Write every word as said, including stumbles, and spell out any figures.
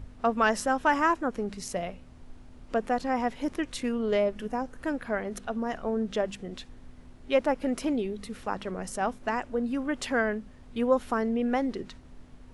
Of myself I have nothing to say, but that I have hitherto lived without the concurrence of my own judgment. Yet I continue to flatter myself that when you return you will find me mended.